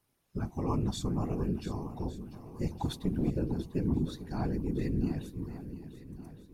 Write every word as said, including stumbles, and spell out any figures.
La colonna sonora del gioco è costituita dal tema musicale di Danny Elfman.